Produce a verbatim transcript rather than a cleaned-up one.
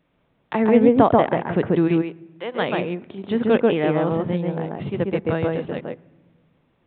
I really, I really thought, thought that, that I could, could do it. Then like, you just go to A levels and then you like see the paper, you're just like,